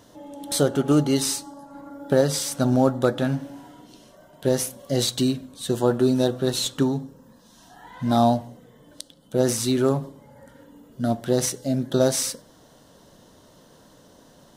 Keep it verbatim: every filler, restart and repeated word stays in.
So to do this, press the mode button, press H D. So for doing that, press two. Now press zero. Now press M plus.